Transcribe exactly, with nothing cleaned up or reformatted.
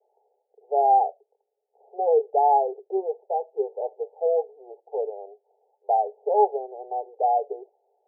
that Floyd died irrespective of the hold he was put in by Chauvin, and that he died based